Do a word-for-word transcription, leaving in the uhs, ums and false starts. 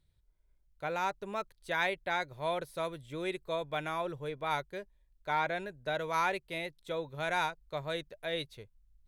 कलात्मक चारिटा घरसभ जोड़ि कऽ बनाओल होयबाक कारण दरवारकेँ चौघरा कहैत अछि।